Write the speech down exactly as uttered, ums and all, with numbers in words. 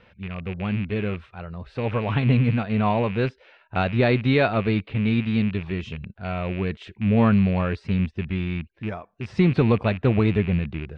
you know, the one bit of, I don't know, silver lining in, in all of this, uh, the idea of a Canadian division, uh, which more and more seems to be, yeah. it seems to look like the way they're going to do this.